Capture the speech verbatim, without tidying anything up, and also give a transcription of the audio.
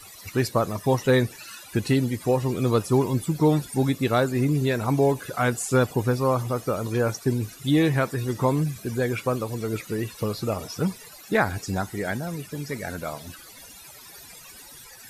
Gesprächspartner vorstellen für Themen wie Forschung, Innovation und Zukunft. Wo geht die Reise hin hier in Hamburg? Als äh, Professor Doktor Andreas Tim Giel, herzlich willkommen. Bin sehr gespannt auf unser Gespräch. Toll, dass du da bist. Ne? Ja, herzlichen Dank für die Einladung. Ich bin sehr gerne da.